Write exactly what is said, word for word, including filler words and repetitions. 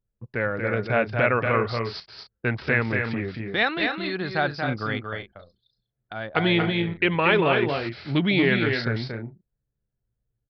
there that has had better hosts than Family Feud. Family Feud has had some great hosts. I, I mean, I mean, in my, in my life, Louis Anderson, Anderson